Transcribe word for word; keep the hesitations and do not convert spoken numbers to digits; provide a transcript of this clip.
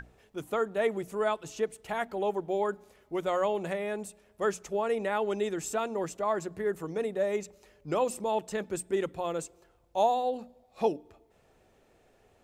The third day we threw out the ship's tackle overboard with our own hands. Verse twenty, now when neither sun nor stars appeared for many days, no small tempest beat upon us, all hope